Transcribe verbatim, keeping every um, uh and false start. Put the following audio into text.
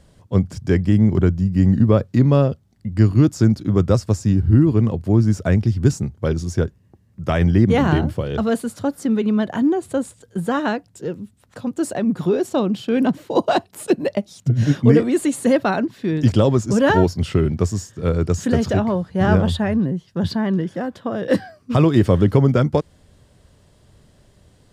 und der Gegen- oder die Gegenüber immer gerührt sind über das, was sie hören, obwohl sie es eigentlich wissen, weil es ist ja dein Leben ja, in dem Fall. Aber es ist trotzdem, wenn jemand anders das sagt, kommt es einem größer und schöner vor als in echt. Oder nee, wie es sich selber anfühlt. Ich glaube, es ist Oder? groß und schön. Das ist, äh, das Vielleicht ist der Trick. auch, ja, ja, wahrscheinlich. Wahrscheinlich, ja, toll. Hallo Eva, willkommen in deinem Podcast.